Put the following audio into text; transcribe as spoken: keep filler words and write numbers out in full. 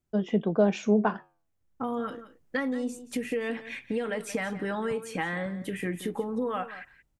就去读个书吧。哦，那你就是你有了钱，不用为钱就是去工作，